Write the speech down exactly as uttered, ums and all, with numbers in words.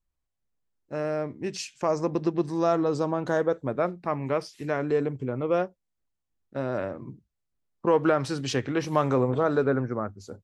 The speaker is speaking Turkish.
Ee, hiç fazla bıdı bıdılarla zaman kaybetmeden tam gaz ilerleyelim planı ve e, problemsiz bir şekilde şu mangalımızı halledelim cumartesi.